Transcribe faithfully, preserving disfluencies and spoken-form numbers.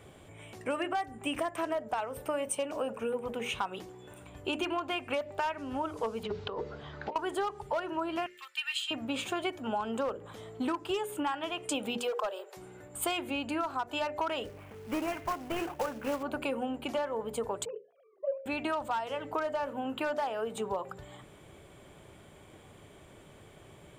রবিবার দীঘা থানার দ্বারস্থ হয়েছেন ওই গৃহবধূর স্বামী। ইতিমধ্যে গ্রেপ্তার মূল অভিযুক্ত। অভিযোগ, ওই মহিলার প্রতিবেশী বিশ্বজিৎ মণ্ডল লুকিয়ে স্নানের একটি ভিডিও করে। সেই ভিডিও হাতিয়ার করেই দিনের পর দিন ওই গৃহবধূকে হুমকি দেওয়ার অভিযোগ ওঠে। ভিডিও ভাইরাল করে দেওয়ার হুমকিও দেয় ওই যুবক।